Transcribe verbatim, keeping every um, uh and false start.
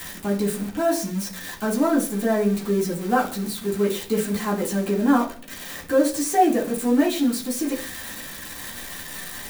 by different persons, as well as the varying degrees of reluctance with which different habits are given up, goes to say that the formation of specific